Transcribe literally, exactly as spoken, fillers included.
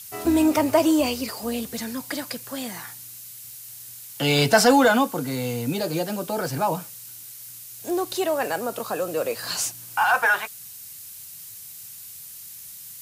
Me encantaría ir, Joel, pero no creo que pueda. Eh, ¿Estás segura, no? Porque mira que ya tengo todo reservado, ¿eh? No quiero ganarme otro jalón de orejas. Ah, pero sí.